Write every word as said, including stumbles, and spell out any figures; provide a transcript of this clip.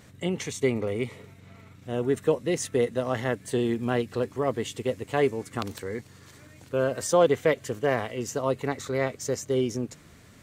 Interestingly, uh, we've got this bit that I had to make look rubbish to get the cable to come through, but a side effect of that is that I can actually access these and